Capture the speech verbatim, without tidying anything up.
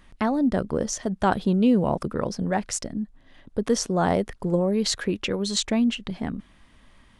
Alan Douglas had thought he knew all the girls in Rexton, but this lithe, glorious creature was a stranger to him.